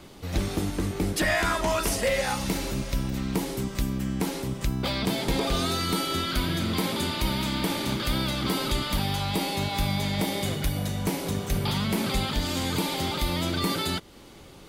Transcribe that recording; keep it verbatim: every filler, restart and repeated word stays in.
Der muss her.